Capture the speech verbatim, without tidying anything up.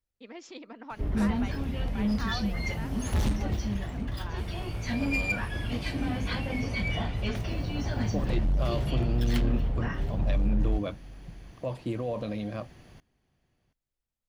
อีแม่ชีมันนอนตายไปไปเช้าเลยนะปกติเอ่อคุณคุณผมแอมดูแบบพวกฮีโร่อะไรอย่างนี้ไหมครับ